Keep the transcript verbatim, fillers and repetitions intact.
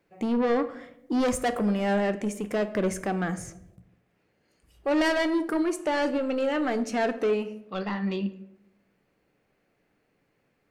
y esta comunidad artística crezca más. Hola Dani, ¿cómo estás? Bienvenida a Mancharte. Hola Andy.